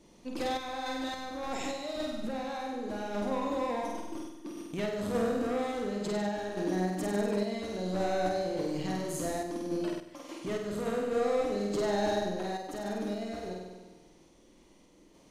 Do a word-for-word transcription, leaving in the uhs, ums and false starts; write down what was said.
كان محبا له يدخل الجنة من غير حزن يدخل الجنة